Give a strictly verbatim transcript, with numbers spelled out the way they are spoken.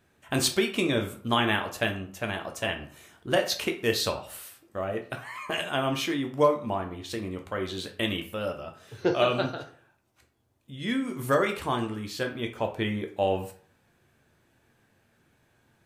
And speaking of nine out of ten, ten out of ten, let's kick this off, right? And I'm sure you won't mind me singing your praises any further. Um, you very kindly sent me a copy of